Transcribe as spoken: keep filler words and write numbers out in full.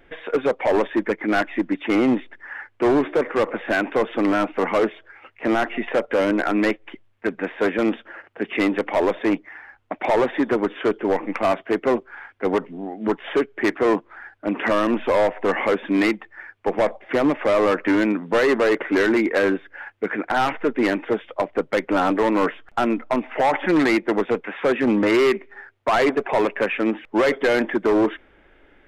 This is a policy that can actually be changed. Those that represent us in Leinster House can actually sit down and make the decisions to change a policy, a policy that would suit the working class people, that would would suit people in terms of their housing need. But what Fianna Fáil are doing very, very clearly is looking after the interest of the big landowners. And unfortunately, there was a decision made by the politicians right down to those